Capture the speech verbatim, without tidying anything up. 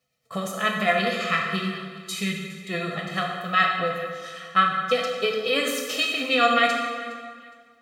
Of course, I'm very happy to do and help them out with. Um, yet it is keeping me on my